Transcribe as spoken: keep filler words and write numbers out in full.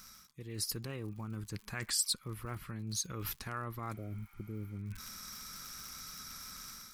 It is today one of the texts of reference of Theravada Buddhism.